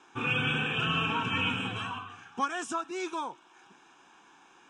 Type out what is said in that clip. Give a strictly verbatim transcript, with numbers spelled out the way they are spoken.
Por eso digo,